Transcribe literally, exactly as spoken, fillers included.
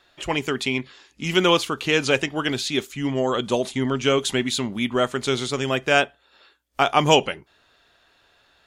twenty thirteen, even though it's for kids, I think we're going to see a few more adult humor jokes, maybe some weed references or something like that. I- I'm hoping.